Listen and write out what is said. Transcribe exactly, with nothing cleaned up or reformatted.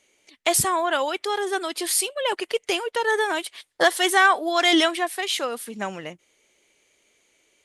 Essa hora, oito horas da noite. Eu, sim, mulher, o que que tem oito horas da noite? Ela fez a, o orelhão já fechou. Eu fiz, não, mulher.